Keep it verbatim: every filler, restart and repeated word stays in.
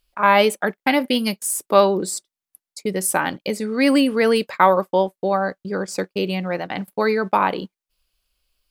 eyes are kind of being exposed to the sun is really, really powerful for your circadian rhythm and for your body.